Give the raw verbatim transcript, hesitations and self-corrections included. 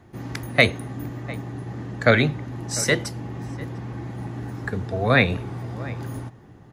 Hey. Hey. Cody, Cody. Sit. Sit. Good boy.